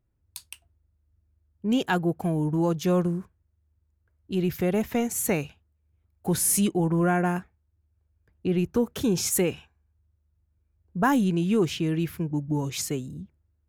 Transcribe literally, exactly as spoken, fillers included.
Ní aago kan òru ọjọ́rú, ìrì-fẹ́ẹ́rẹ́fẹ́ ń sẹ̀, kò sí òru rárá. Ìrì tó kì í sẹ̀. Báyìí ni yóò ṣe rí fún gbogbo ọ̀sẹ̀ yìí.